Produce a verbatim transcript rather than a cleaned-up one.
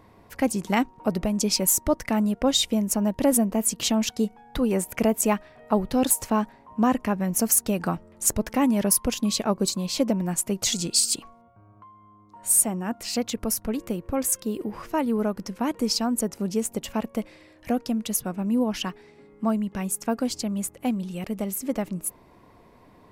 W Kadzidle odbędzie się spotkanie poświęcone prezentacji książki Tu jest Grecja autorstwa Marka Węcowskiego. Spotkanie rozpocznie się o godzinie siedemnasta trzydzieści. Senat Rzeczypospolitej Polskiej uchwalił rok dwa tysiące dwudziesty czwarty rokiem Czesława Miłosza. Moim i Państwa gościem jest Emilia Rydel z wydawnictwa.